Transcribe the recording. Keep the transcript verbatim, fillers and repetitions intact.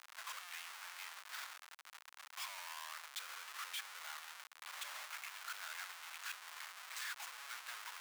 คนไม่อยู่มันเนี่ยพอเจอ depression ไปแล้วพอจบมันดีขึ้นแล้วนะมันดีขึ้นคนนั้นดันคน